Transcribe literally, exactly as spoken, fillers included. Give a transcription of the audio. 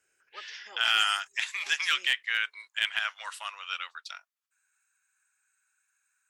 What the hell? Uh, and then you'll get good and, and have more fun with it over time.